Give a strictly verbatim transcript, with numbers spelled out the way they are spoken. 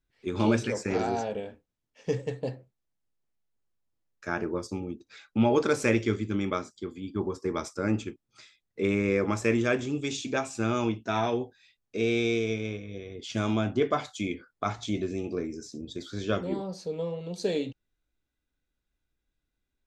Eu amo Quem que é essas o séries, assim. cara? Cara, eu gosto muito. Uma outra série que eu vi também, bas- que eu vi, que eu gostei bastante, é uma série já de investigação e tal, é, chama De Partir, Partidas em inglês, assim. Não sei se você já viu. Nossa, não, não sei.